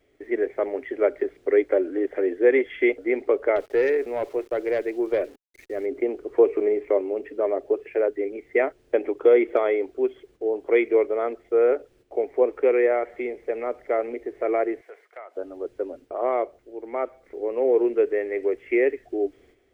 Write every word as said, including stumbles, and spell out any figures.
zile s-a muncit la acest proiect al digitalizării și, din păcate, nu a fost agreat de guvern. Și amintim că fostul ministru al muncii, doamna Costu, și-a dat demisia pentru că i s-a impus un proiect de ordonanță conform căruia ar fi însemnat ca anumite salarii să scadă în învățământ. A urmat o nouă rundă de negocieri cu